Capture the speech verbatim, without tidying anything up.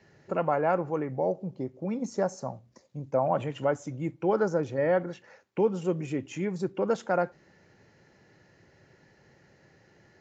trabalhar o voleibol com o quê? Com iniciação. Então, a gente vai seguir todas as regras, todos os objetivos e todas as características